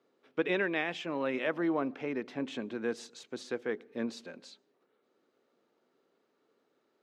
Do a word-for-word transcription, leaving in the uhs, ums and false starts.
But internationally, everyone paid attention to this specific instance.